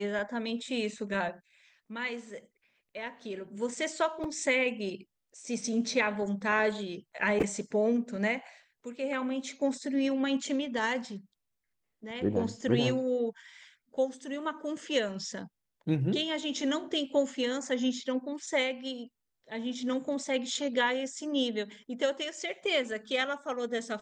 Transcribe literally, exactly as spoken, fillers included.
Exatamente isso, Gabi. Mas é aquilo, você só consegue se sentir à vontade a esse ponto, né? Porque realmente construiu uma intimidade, né? Verdade, verdade. Construiu, construiu uma confiança. Uhum. Quem a gente não tem confiança, a gente não consegue, a gente não consegue chegar a esse nível. Então, eu tenho certeza que ela falou dessa